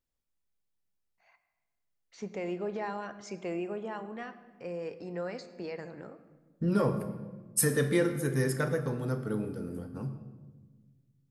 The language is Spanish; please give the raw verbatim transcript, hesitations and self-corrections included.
Si te digo ya, si te digo ya una eh, y no es, pierdo, ¿no? No, se te pierde, se te descarta como una pregunta nomás, ¿no?